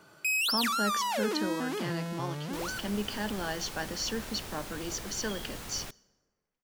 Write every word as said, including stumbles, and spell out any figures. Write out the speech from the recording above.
Complex proto-organic molecules can be catalyzed by the surface properties of silicates.